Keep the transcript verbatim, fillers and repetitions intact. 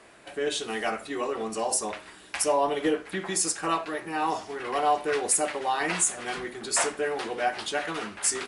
fish, and I got a few other ones also. So I'm going to get a few pieces cut up right now. We're going to run out there, we'll set the lines, and then we can just sit there and we'll go back and check them and see